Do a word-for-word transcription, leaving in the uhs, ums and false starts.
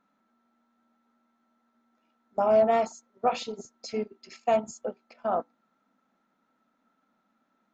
Lioness rushes to defense of cub.